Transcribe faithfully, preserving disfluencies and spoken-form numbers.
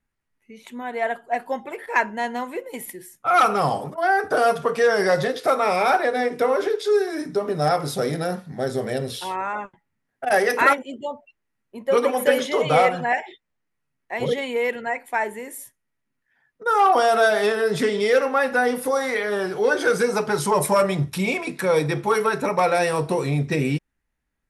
Vixe, Maria, era- é complicado, né, não, Vinícius? Ah, não, não é tanto, porque a gente está na área, né? Então a gente dominava isso aí, né? Mais ou menos. Ah, É, e é ah, claro, então, então todo tem que mundo tem ser que estudar, engenheiro, né? né? É Oi? engenheiro, né, que faz isso? Não, era, era engenheiro, mas daí foi. é, hoje, às vezes, a pessoa forma em química e depois vai trabalhar em, auto, em T I.